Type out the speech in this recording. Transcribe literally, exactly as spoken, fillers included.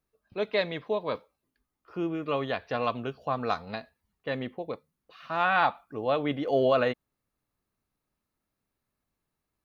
แล้วแกมีพวกแบบคือเราอยากจะรำลึกความหลังอะแกมีพวกแบบภาพหรือว่าวิดีโออะไร